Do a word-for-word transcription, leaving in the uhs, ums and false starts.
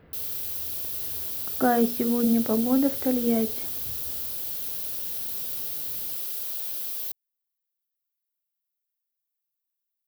Какая сегодня погода в Тольятти?